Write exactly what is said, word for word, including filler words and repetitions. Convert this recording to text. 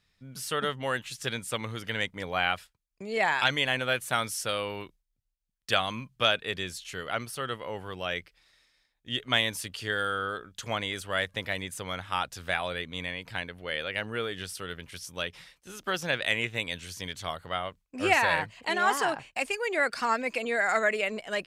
sort of more interested in someone who's going to make me laugh. Yeah. I mean, I know that sounds so dumb, but it is true. I'm sort of over, like, my insecure twenties where I think I need someone hot to validate me in any kind of way. Like, I'm really just sort of interested, like, does this person have anything interesting to talk about or yeah. say? And yeah. also, I think when you're a comic and you're already in, like,